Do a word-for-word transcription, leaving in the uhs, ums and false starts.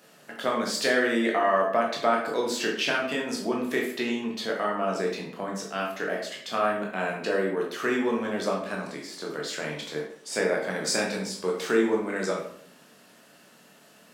Clonasteri are back-to-back Ulster champions, one fifteen to Armagh's eighteen points after extra time, and Derry were three one winners on penalties. Still very strange to say that kind of a sentence, but three one winners on